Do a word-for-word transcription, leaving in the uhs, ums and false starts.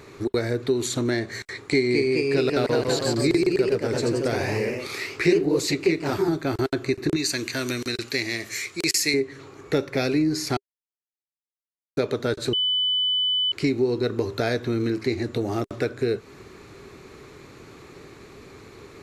हुआ है तो उस समय के कला और संगीत का पता चलता है। फिर वो सिक्के कहाँ कहाँ कितनी संख्या में मिलते हैं, इससे तत्कालीन का पता चलता कि वो अगर बहुतायत में मिलते हैं तो वहाँ तक